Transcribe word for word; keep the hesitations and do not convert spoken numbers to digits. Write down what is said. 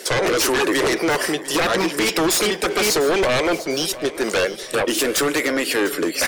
Entschuldige, wir hätten auch mit dir anstoßen mit der Person an und nicht mit dem Wein. Ja. Ich entschuldige mich höflichst.